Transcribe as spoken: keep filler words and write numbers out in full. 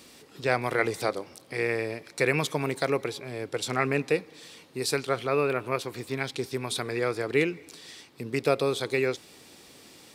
ya hemos realizado. Eh, queremos comunicarlo eh, personalmente y es el traslado de las nuevas oficinas que hicimos a mediados de abril. Invito a todos aquellos